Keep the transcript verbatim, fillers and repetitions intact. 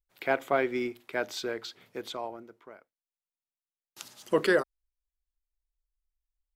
Cat five E, Cat six, it's all in the prep. Okay.